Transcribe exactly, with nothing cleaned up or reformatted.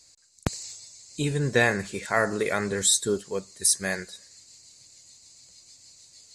Even then he hardly understood what this meant.